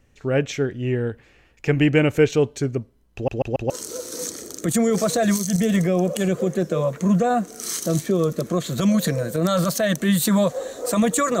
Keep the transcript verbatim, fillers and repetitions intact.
redshirt year can be beneficial to the Почему его поставили возле берега, во-первых, вот этого пруда, там все это просто замучено. Это надо заставить, прежде всего, самого черного.